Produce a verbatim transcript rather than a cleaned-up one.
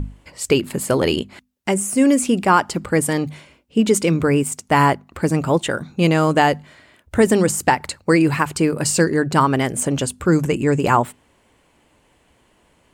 state facility. As soon as he got to prison, he just embraced that prison culture, you know, that prison respect where you have to assert your dominance and just prove that you're the alpha.